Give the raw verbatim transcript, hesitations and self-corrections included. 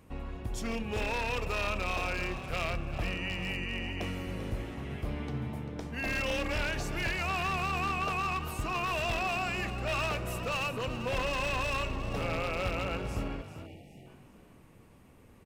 to more than I can be. You raise me up so I can stand on mountains.